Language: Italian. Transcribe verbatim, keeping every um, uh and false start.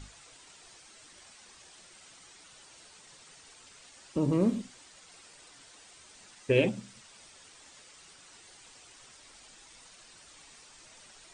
Mhm. Sì.